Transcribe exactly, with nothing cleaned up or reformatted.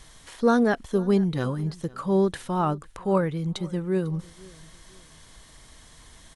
flung up the window, and the cold fog poured into the room.